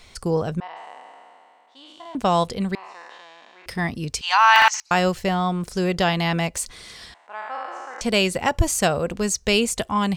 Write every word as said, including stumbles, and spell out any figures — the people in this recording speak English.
School of He's involved in current U T Is, biofilm, fluid dynamics. Today's episode was based on